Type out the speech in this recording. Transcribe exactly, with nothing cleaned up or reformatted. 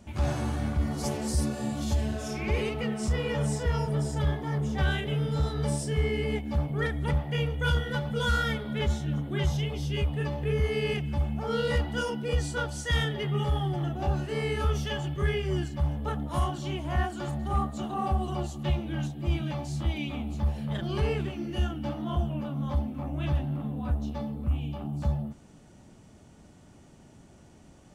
She can see itself, the sun shining on the sea, reflecting from the flying fishes, wishing she could be a little piece of sandy blown above the ocean's breeze. But all she has is thoughts of all those fingers peeling seeds and leaving them to mold among the women watching weeds.